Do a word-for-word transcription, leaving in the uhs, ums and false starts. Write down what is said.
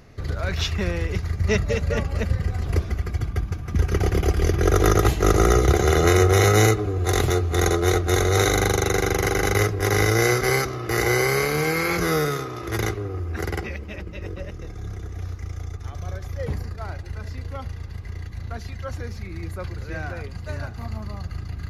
Okay. Tasitwa tasitwa sesi sa kursi.